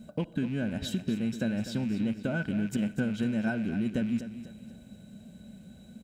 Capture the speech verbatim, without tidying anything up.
obtenu à la suite de l'installation des lecteurs et le directeur général de l'établissement